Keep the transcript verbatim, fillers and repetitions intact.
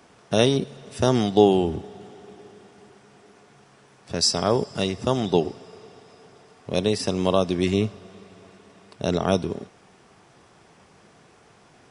أي فامضوا، فاسعوا أي فامضوا، وليس المراد به العدو.